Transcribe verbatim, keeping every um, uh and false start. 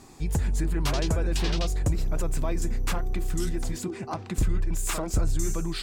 Sind wir meilenweit entfernt, du hast nicht ansatzweise Taktgefühl. Jetzt wirst du abgeführt ins Zwangsasyl, weil du